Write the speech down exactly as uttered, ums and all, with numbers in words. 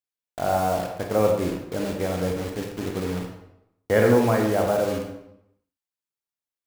ചക്രവർത്തി എന്നൊക്കെയാണ് അദ്ദേഹം വിശേഷിപ്പിക്കപ്പെടുന്നത്. കേരളവുമായി വ്യാപാരം